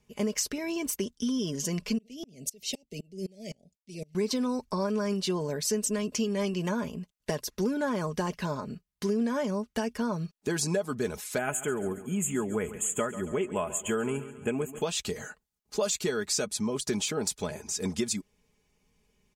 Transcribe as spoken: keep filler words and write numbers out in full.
and experience the ease and convenience of shopping Blue Nile, the original online jeweler since nineteen ninety-nine. That's Blue Nile dot com. Blue Nile dot com. There's never been a faster or easier way to start your weight loss journey than with PlushCare. PlushCare accepts most insurance plans and gives you